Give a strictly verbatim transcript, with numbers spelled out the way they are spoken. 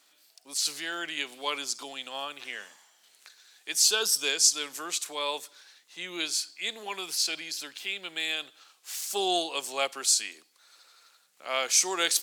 the severity of what is going on here. It says this, that in verse twelve, he was in one of the cities, there came a man full of leprosy. Uh, short explanation.